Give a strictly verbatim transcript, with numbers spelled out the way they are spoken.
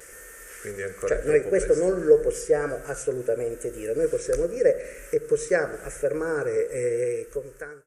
Quindi ancora cioè, noi questo presto. Non lo possiamo assolutamente dire, noi possiamo dire e possiamo affermare eh, con tanto